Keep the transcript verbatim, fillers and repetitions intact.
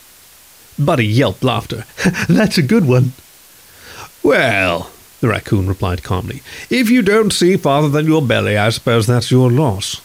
Buddy yelped laughter. That's a good one. Well, the raccoon replied calmly, if you don't see farther than your belly, I suppose that's your loss.